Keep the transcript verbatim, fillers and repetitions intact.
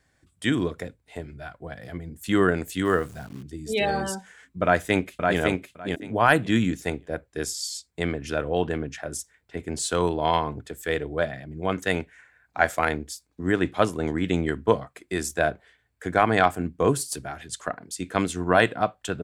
do look at him that way. I mean, fewer and fewer of them these yeah. days. But I think, but I know, think, but I think, why do you think that this image, that old image, has taken so long to fade away? I mean, one thing I find really puzzling reading your book is that Kagame often boasts about his crimes. He comes right up to the